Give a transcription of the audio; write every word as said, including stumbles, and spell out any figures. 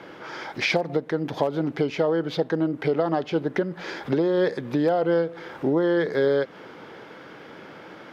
شر دکن تخازن پیشاوی بسکنن پیلان اچه دکن لی دیار و